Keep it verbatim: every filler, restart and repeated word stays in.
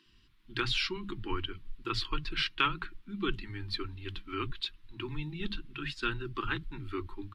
Das Schulgebäude, das heute stark überdimensioniert wirkt, dominiert durch seine Breitenwirkung